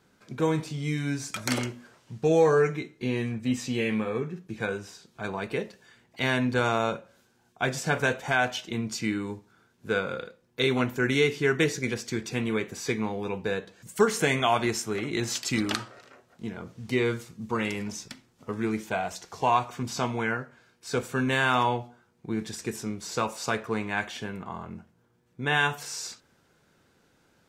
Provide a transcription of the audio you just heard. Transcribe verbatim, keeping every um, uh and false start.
going to use the Borg in V C A mode because I like it, and uh, I just have that patched into the A one thirty-eight here, basically just to attenuate the signal a little bit. First thing, obviously, is to, you know, give Brains a really fast clock from somewhere. So for now, we'll just get some self-cycling action on maths.